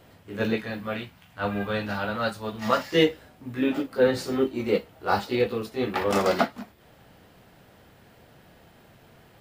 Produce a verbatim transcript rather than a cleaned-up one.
ಇದರಲ್ಲಿ ಕನೆಕ್ಟ್ ಮಾಡಿ ನಾವು ಮೊಬೈಲಿಂದ ಹಾಡನ್ನು ಹಚ್ಬೋದು. ಮತ್ತೆ ಬ್ಲೂಟೂತ್ ಕನೆಕ್ಷನ್ ಇದೆ, ಲಾಸ್ಟಿಗೆ ತೋರಿಸ್ತೀನಿ ನೋಡೋಣ ಬನ್ನಿ.